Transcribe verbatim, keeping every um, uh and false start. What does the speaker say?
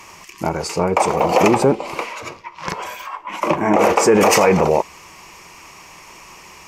that is side so I don't lose it. And let's sit inside the wall.